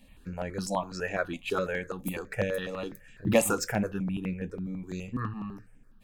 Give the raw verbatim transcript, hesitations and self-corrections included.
And, like, as long as they have each other, they'll be okay. Like, I guess that's kind of the meaning of the movie. Mm-hmm.